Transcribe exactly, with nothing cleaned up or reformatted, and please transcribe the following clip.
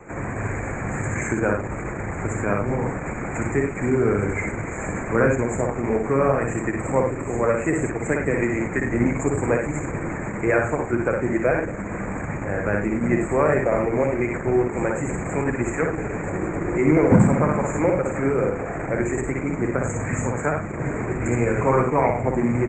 je fais avant. Parce qu'avant, peut-être que euh, je, voilà, je lançais un peu mon corps et c'était trop un peu trop relâché. C'est pour ça qu'il y avait peut-être des micro-traumatismes. Et à force de taper des balles, euh, bah, des milliers de fois, et bah, à un moment, les micro-traumatismes sont des blessures. Et nous, on ne ressent pas forcément parce que euh, le geste technique n'est pas si puissant que ça. Et euh, quand le corps en prend des milliers